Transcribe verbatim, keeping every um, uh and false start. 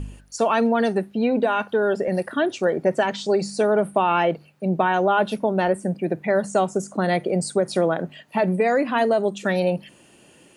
So I'm one of the few doctors in the country that's actually certified in biological medicine through the Paracelsus Clinic in Switzerland. I've had very high-level training.